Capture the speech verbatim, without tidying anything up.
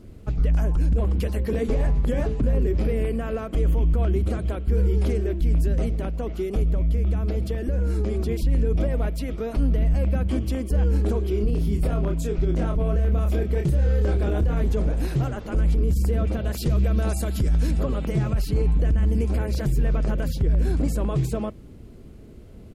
乗っけてくれ yeah, yeah レリピー並び誇り高く生きる気づいた時に時が満ちる道しるべは自分で描く地図時に膝をつくが俺は不潔だから大丈夫新たな日に姿勢を正しようがまさしこの手合わし一体何に感謝すれば正しい味噌もクソも